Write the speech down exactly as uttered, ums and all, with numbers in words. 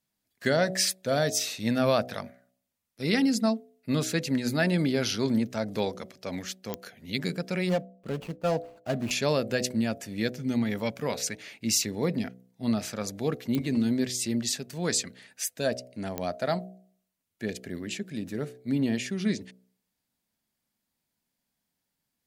Как стать инноватором? Я не знал, но с этим незнанием я жил не так долго, потому что книга, которую я прочитал, обещала дать мне ответы на мои вопросы. И сегодня у нас разбор книги номер семьдесят восемь «Стать инноватором. Пять привычек лидеров, меняющих жизнь».